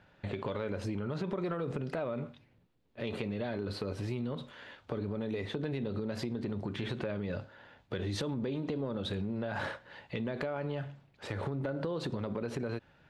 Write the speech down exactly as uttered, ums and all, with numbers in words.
que correr el asesino. No sé por qué no lo enfrentaban en general los asesinos, porque ponele, yo te entiendo que un asesino tiene un cuchillo, te da miedo, pero si son veinte monos en una, en una cabaña, se juntan todos y cuando aparece el asesino